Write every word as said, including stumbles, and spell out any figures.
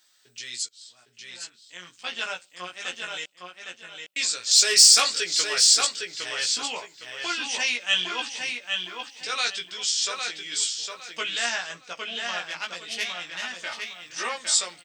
Jesus. Jesus. Jesus. Say something to my something to my sister. Tell her to do something useful. Drop some